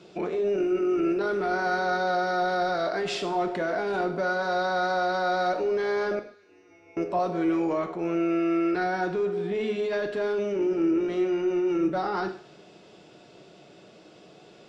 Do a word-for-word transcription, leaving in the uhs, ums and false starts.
وإنما أشرك آباؤنا من قبل وكنا ذرية من بعد